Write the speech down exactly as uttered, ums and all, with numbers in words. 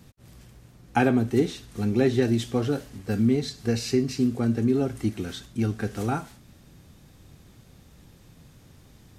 Ara mateix, l'anglès ja disposa de més de cent cinquanta mil articles i el català